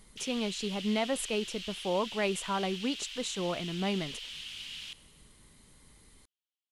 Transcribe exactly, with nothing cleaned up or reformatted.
As she had never skated before, Grace Harlow reached the shore in a moment.